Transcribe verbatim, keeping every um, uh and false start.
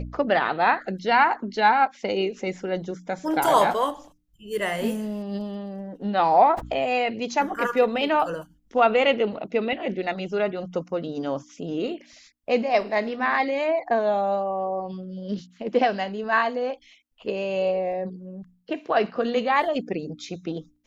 Ecco, brava, già, già sei, sei sulla giusta Un strada. topo, ti direi. Mm, no, eh, diciamo che Ah, più o più meno piccolo. può avere de- più o meno è di una misura di un topolino, sì, ed è un animale, ehm, ed è un animale che, che puoi collegare ai principi.